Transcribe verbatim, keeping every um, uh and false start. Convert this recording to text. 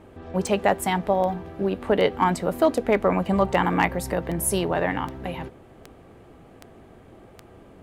We take that sample, we put it onto a filter paper, and we can look down a microscope and see whether or not they have